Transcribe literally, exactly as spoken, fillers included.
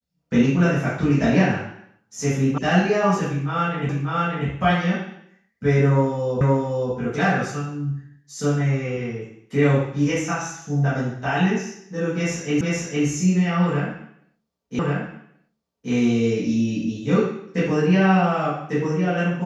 películas de factura italiana. Se filmaban en Italia o se filmaban en, filmaban en España, pero, pero, pero claro, son, son eh, creo, piezas fundamentales de lo que es el, es el cine ahora. ahora eh, y, y yo te podría, te podría hablar un